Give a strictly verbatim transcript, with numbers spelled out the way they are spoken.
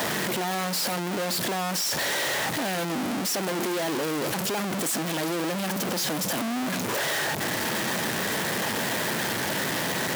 glas, halvglasglas um, som en del i Atlantis som hela julen heter på svenska.